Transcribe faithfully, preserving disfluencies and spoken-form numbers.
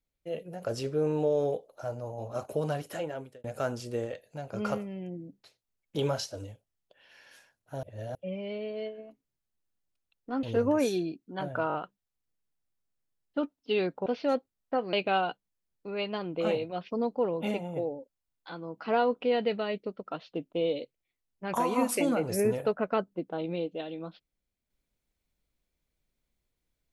で、なんか自分も、あの、あ、こうなりたいな、みたいな感じで、なんうか買ん。いましたね。はい。ええ、なんそうすなんです。ごい、なんはい。か、しょっちゅう、こう、私は多分、映画上なんで、はい。まあその頃ええ、ええ、結構、あの、カラオケ屋でバイトとかしてて、なんかああ、そうなん有線でずですね。ーっとかかってたイメージあります。